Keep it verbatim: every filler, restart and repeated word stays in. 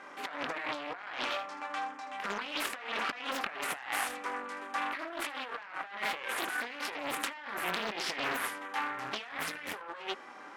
from Granny Life. The lead study the claims process. Let me tell you about benefits, exclusions, terms, and conditions. The answer is always